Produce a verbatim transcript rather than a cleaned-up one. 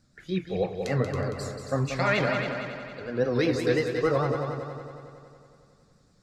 people, immigrants from China and the Middle East that it put on